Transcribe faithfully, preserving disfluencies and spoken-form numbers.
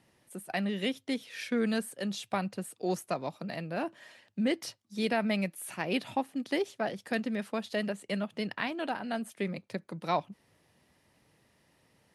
Es ist ein richtig schönes, entspanntes Osterwochenende mit jeder Menge Zeit hoffentlich, weil ich könnte mir vorstellen, dass ihr noch den ein oder anderen Streaming-Tipp gebraucht.